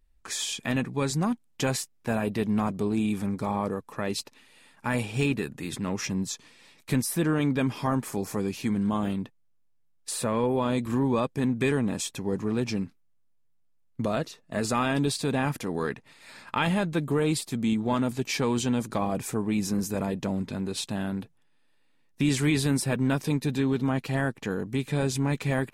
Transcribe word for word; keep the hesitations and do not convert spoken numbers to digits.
And it was not just that I did not believe in God or Christ. I hated these notions, considering them harmful for the human mind. So I grew up in bitterness toward religion. But, as I understood afterward, I had the grace to be one of the chosen of God for reasons that I don't understand. These reasons had nothing to do with my character, because my character